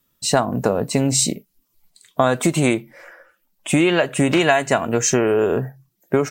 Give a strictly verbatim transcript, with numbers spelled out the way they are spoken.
享的惊喜。呃，具体举例来举例来讲，就是比如